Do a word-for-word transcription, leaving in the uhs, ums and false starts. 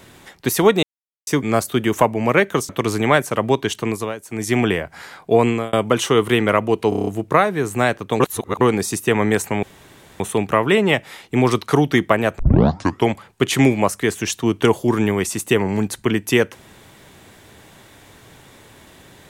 то сегодня на студию Fabuma Records, который занимается работой, что называется, на земле. Он большое время работал в управе, знает о том, как устроена система местного самоуправления и может круто и понятно о том, почему в Москве существует трехуровневая система муниципалитет,